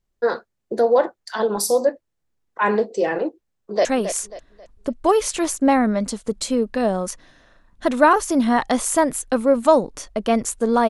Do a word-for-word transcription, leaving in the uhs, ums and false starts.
أنا دورت على المصادر على النت يعني. Trace, the boisterous merriment of the two girls, had roused in her a sense of revolt against the life